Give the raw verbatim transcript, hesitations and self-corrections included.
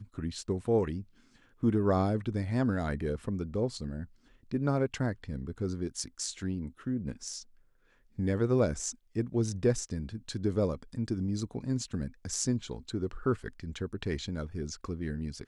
Cristofori, who derived the hammer idea from the dulcimer, did not attract him because of its extreme crudeness. Nevertheless, it was destined to develop into the musical instrument essential to the perfect interpretation of his clavier music.